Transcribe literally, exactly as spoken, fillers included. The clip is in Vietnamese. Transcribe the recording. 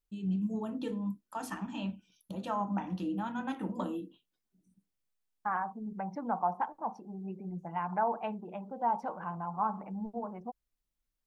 đi, đi mua bánh chưng có sẵn em, để cho bạn chị nó nó nó chuẩn bị. À thì bánh chưng nó có sẵn và chị mình thì mình phải làm đâu, em thì em cứ ra chợ hàng nào ngon thì em mua thế thôi.